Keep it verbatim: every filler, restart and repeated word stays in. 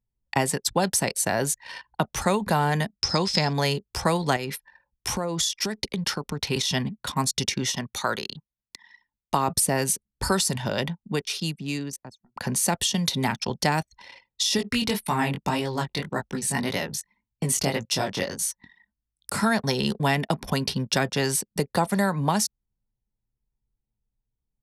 as its website says, a pro-gun, pro-family, pro-life, pro-strict interpretation Constitution party. Bob says personhood, which he views as from conception to natural death, should be defined by elected representatives instead of judges. Currently, when appointing judges, the governor must